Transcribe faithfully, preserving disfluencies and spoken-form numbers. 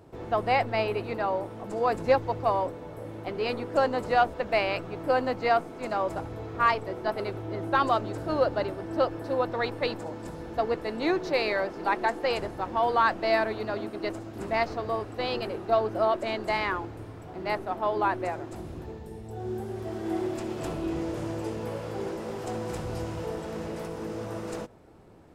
So that made it, you know, more difficult. And then you couldn't adjust the back. You couldn't adjust, you know, the height and stuff. And, it, and some of them you could, but it would took two or three people. So with the new chairs, like I said, it's a whole lot better. You know, you can just mesh a little thing and it goes up and down. And that's a whole lot better.